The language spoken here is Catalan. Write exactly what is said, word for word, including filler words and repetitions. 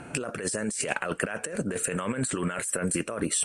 la presència al cràter de fenòmens lunars transitoris.